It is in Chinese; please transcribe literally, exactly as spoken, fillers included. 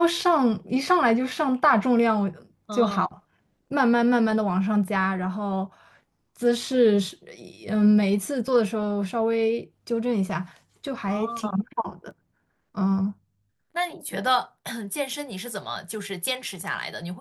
上一上来就上大重量就嗯好，慢慢慢慢的往上加，然后姿势是嗯每一次做的时候稍微纠正一下，就还挺哦，好的。嗯。那你觉得健身你是怎么就是坚持下来的？你会